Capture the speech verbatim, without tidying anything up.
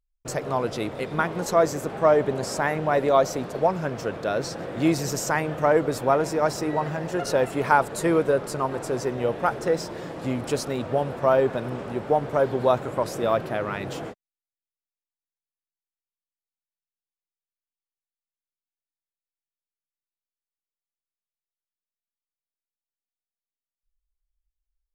Technology. It magnetizes the probe in the same way the I C one hundred does, uses the same probe as well as the I C one hundred, so if you have two of the tonometers in your practice, you just need one probe and your one probe will work across the eye care range.